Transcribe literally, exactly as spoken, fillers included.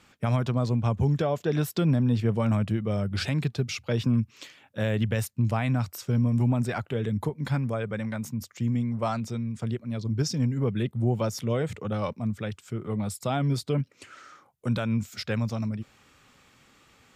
Wir haben heute mal so ein paar Punkte auf der Liste, nämlich wir wollen heute über Geschenketipps sprechen, äh, die besten Weihnachtsfilme und wo man sie aktuell denn gucken kann, weil bei dem ganzen Streaming-Wahnsinn verliert man ja so ein bisschen den Überblick, wo was läuft oder ob man vielleicht für irgendwas zahlen müsste. Und dann stellen wir uns auch nochmal die